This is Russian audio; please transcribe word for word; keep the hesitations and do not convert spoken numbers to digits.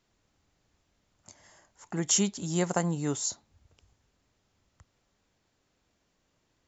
включить евроньюс